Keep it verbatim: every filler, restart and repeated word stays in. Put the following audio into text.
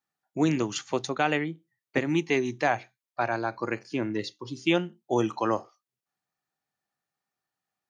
Windows Photo Gallery permite editar para la corrección de exposición o el color.